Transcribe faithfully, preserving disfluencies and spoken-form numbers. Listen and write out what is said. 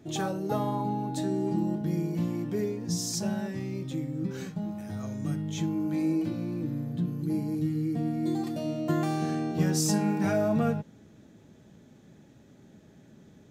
much I long to be beside you, and how much you mean to me. Yes, and how much